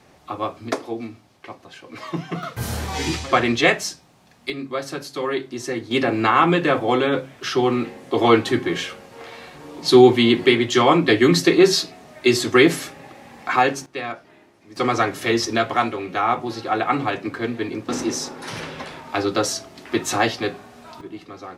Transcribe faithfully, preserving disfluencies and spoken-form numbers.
Aber mit Drogen klappt das schon. Bei den Jets in West Side Story ist ja jeder Name der Rolle schon rollentypisch. So wie Baby John der Jüngste ist, ist Riff halt der, wie soll man sagen, Fels in der Brandung, da wo sich alle anhalten können, wenn irgendwas ist. Also das bezeichnet, würde ich mal sagen,